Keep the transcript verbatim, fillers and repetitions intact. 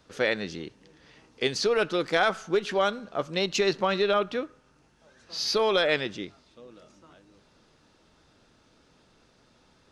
for energy. In Surah Al-Kahf, which one of nature is pointed out to? Solar energy.